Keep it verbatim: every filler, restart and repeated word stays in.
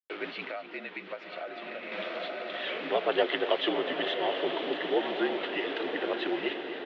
Wenn ich in Quarantäne bin, was ich alles unternehmen muss. Da hat man ja Generationen, die mit Smartphone groß geworden sind, die ältere Generation nicht.